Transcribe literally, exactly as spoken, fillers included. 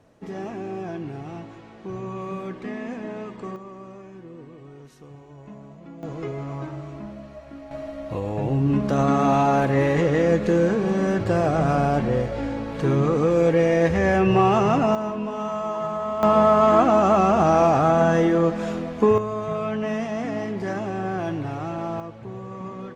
Om tare tu tare tu re mama yo pune jana